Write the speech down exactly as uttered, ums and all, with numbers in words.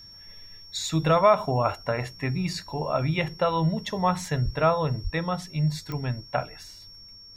Su trabajo hasta este disco había estado mucho más centrado en temas instrumentales.